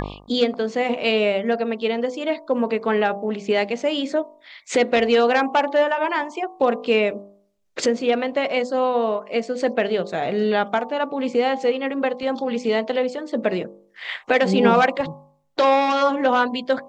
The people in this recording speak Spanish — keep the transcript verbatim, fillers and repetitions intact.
Y entonces eh, lo que me quieren decir es como que con la publicidad que se hizo, se perdió gran parte de la ganancia porque sencillamente eso, eso se perdió. O sea, la parte de la publicidad, ese dinero invertido en publicidad en televisión se perdió. Pero si no abarcas todos los ámbitos